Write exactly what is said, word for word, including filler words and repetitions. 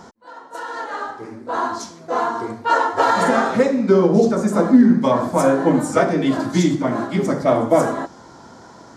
Ich sag Hände hoch, das ist ein Überfall. Und seid ihr nicht, wie ich, dann gibt's ein klares Ball.